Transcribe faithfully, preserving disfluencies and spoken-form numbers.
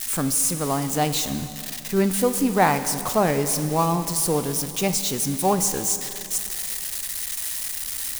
from civilization, who in filthy rags of clothes and wild disorders of gestures and voices